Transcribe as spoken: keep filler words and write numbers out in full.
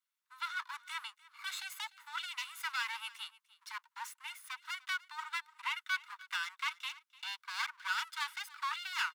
वह अद्य में खुशी से फूल ही नहीं समा रही थी जब उसने सफलतापूर्वक ऋण का भुगतान करके एक और ब्रांच ऑफिस खोल लिया।